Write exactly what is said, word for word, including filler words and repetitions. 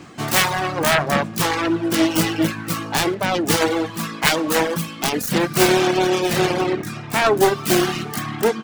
power upon me, and I will, I will answer them. I will be